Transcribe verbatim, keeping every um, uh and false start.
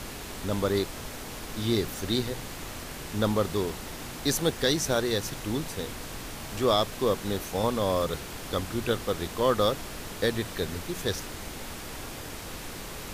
Number ایک، یہ free ہے۔ نمبر دو، اس میں کئی سارے ایسے ٹولز ہیں جو آپ کو اپنے فون اور کمپیوٹر پر ریکارڈ اور ایڈٹ کرنے کی فیسلٹی